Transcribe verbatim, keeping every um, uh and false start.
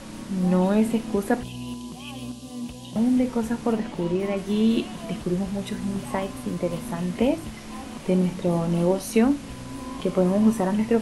No es excusa. Aún de cosas por descubrir allí, descubrimos muchos insights interesantes de nuestro negocio que podemos usar a nuestro